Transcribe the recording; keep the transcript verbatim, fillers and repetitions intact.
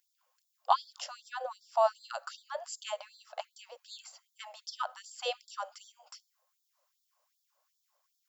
All children will follow a common schedule of activities and be taught the same content.